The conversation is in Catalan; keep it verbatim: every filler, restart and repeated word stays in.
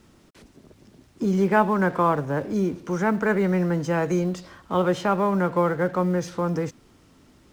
Hi lligava una corda i, posant prèviament menjar a dins, el baixava a una gorga com més fonda i